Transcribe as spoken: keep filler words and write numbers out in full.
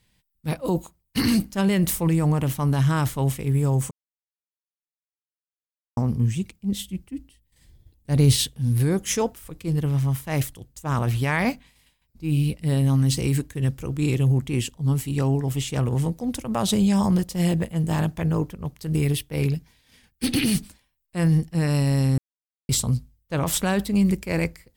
maar ook talentvolle jongeren van de HAVO, V W O voor een muziekinstituut. Daar is een workshop voor kinderen van vijf tot twaalf jaar. Die eh, dan eens even kunnen proberen hoe het is om een viool of een cello of een contrabas in je handen te hebben. En daar een paar noten op te leren spelen. En uh, is dan ter afsluiting in de kerk